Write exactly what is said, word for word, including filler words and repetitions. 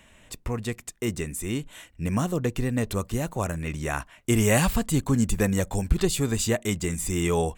Project Agency nĩ mathondekire network ya kwaranĩria ĩrĩa yabatie kũnyitithania kompyuta ciothe cia agency ĩyo